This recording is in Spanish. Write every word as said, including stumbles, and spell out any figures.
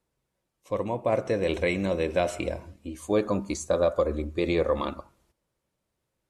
Formó parte del reino de Dacia y fue conquistada por el Imperio romano.